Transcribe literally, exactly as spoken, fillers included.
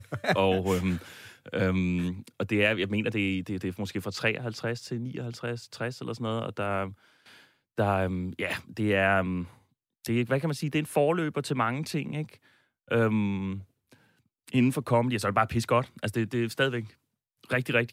og, øhm, øhm, og det er, jeg mener, det, det, det er måske fra treoghalvtreds til nioghalvtreds, tres eller sådan noget, og der, der øhm, ja, det er, øhm, det er, hvad kan man sige, det er en forløber til mange ting, ikke? Øhm, inden for comedy, så er det bare pis godt. Altså, det, det er stadigvæk rigtig, rigtig